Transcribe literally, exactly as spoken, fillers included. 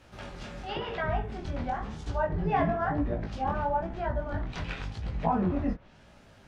Hey, nice, Cecilia. What's the other one? Yeah, what is the other one? Wow, look at this.